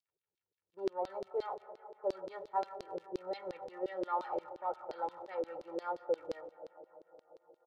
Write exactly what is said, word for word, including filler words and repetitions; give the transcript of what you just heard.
The Roman soldiers had to implement material law and fought alongside regular soldiers.